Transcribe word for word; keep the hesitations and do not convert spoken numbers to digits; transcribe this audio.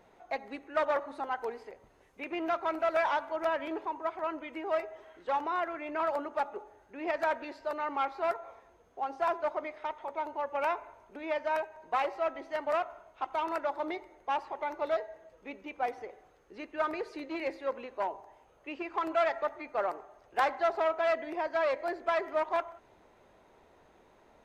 এক বিপ্লৱৰ সূচনা কৰিছে। বিভিন্ন খণ্ডলৈ আগবঢ়োৱা ঋণ সম্প্ৰসাৰণ বৃদ্ধি হৈ জমা আৰু ঋণৰ অনুপাতটো দুই হাজাৰ বিশ চনৰ মাৰ্চৰ পঞ্চাছ দশমিক সাত শতাংশৰ পৰা দুই হাজাৰ বাইছৰ ডিচেম্বৰত সাতাৱন্ন দশমিক পাঁচ শতাংশলৈ বৃদ্ধি পাইছে, যিটো আমি চি ডি ৰেচিঅ' বুলি কওঁ। কৃষি খণ্ডৰ একত্ৰীকৰণ। ৰাজ্য চৰকাৰে দুই হাজাৰ একৈছ বাইছ বৰ্ষত